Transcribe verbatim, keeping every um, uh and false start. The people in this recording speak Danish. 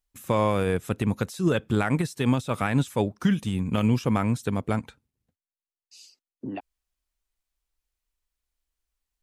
for, øh, for demokratiet, at blanke stemmer så regnes for ugyldige, når nu så mange stemmer blankt?